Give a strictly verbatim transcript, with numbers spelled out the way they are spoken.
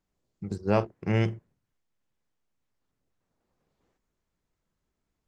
بالظبط. مم.